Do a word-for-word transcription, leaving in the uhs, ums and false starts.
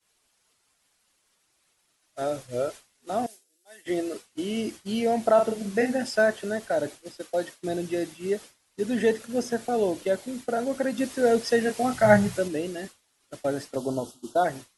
Aham. Não, imagino. E, e é um prato bem versátil, né, cara? Que você pode comer no dia a dia. E do jeito que você falou, que é com frango, acredito eu que seja com a carne também, né? Pra fazer estrogonofe de carne.